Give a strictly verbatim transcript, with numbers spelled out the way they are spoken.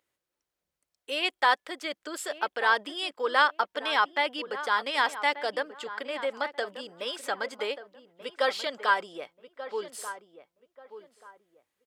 एह् तत्थ जे तुस अपराधियें कोला अपने आपै गी बचाने आस्तै कदम चुक्कने दे म्हत्तव गी नेईं समझदे, विकर्शनकारी ऐ। पुलस